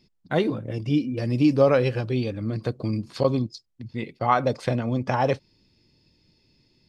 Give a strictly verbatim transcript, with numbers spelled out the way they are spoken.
ايوه، يعني دي يعني دي اداره ايه غبيه، لما انت تكون فاضل في في عقدك سنه وانت عارف